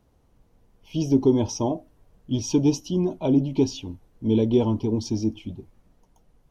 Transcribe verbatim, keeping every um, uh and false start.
Fils de commerçant, il se destine à l'éducation, mais la guerre interrompt ses études.